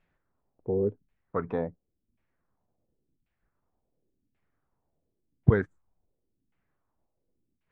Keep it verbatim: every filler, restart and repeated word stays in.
Por, Porque, pues,